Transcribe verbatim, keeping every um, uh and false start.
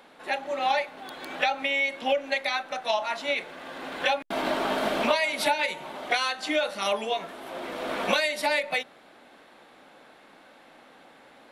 ชั้นผู้น้อยจะมีทุนในการประกอบอาชีพจะไม่ใช่การเชื่อข่าวลวงไม่ใช่ไป